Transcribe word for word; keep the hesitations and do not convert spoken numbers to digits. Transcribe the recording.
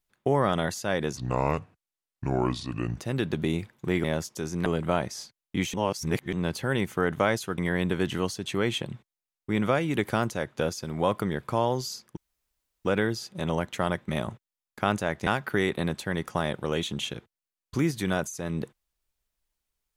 or on our site is not, nor is it intended to be, legally asked as no advice. You should also seek an attorney for advice regarding your individual situation. We invite you to contact us and welcome your calls, letters, and electronic mail. Contact not create an attorney-client relationship. Please do not send